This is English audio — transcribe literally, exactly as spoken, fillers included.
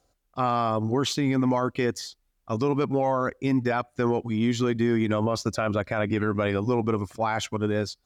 Um, we're seeing in the markets a little bit more in depth than what we usually do. You know, most of the times I kind of give everybody a little bit of a flash what it is.